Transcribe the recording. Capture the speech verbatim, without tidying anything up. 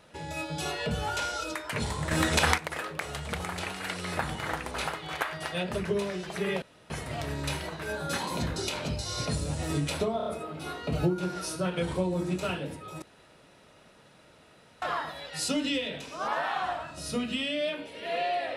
Это было интересно. И кто будет с нами в полуфинале? Судьи! Судьи!